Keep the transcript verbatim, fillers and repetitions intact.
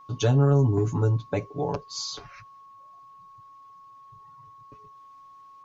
A general movement backwards.